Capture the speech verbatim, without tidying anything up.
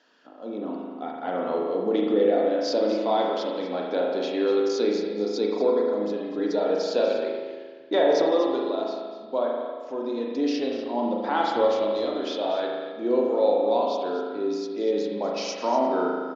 Uh, you know, I, I don't know, uh, what do you grade out at, seventy-five or something like that this year? Let's say let's say Corbett comes in and grades out at seventy. Yeah, it's a little bit less, but for the addition on the pass rush on the other side, the overall roster is is much stronger